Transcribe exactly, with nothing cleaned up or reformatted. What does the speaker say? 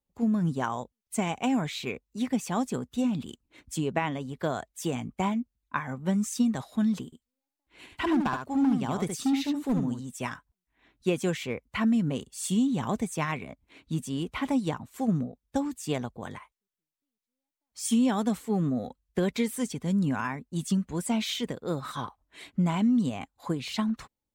顾梦瑶在 L 市一个小酒店里举办了一个简单而温馨的婚礼。他们把顾梦瑶的亲生父母一家，也就是他妹妹徐瑶的家人以及他的养父母都接了过来。徐瑶的父母得知自己的女儿已经不在世的噩耗，难免会伤痛。